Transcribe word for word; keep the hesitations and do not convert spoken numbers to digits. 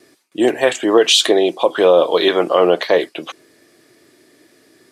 You don't have to be rich, skinny, popular, or even own a cape to